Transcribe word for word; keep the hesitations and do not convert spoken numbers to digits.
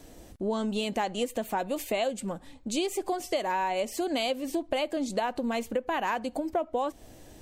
O ambientalista Fábio Feldman disse considerar Aécio Neves o pré-candidato mais preparado e com propósito